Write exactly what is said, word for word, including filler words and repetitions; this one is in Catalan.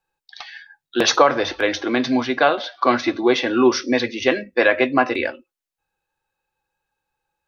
Les cordes per a instruments musicals constitueixen l'ús més exigent per a aquest material.